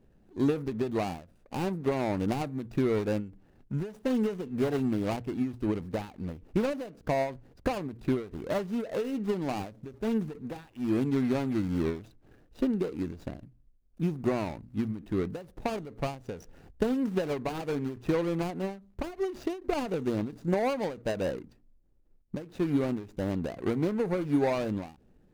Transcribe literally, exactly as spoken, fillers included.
lived a good life. I've grown and I've matured, and this thing isn't getting me like it used to would have gotten me. You know what that's called? It's called maturity. As you age in life, the things that got you in your younger years shouldn't get you the same. You've grown. You've matured. That's part of the process. Things that are bothering your children right now probably should bother them. It's normal at that age. Make sure you understand that. Remember where you are in life.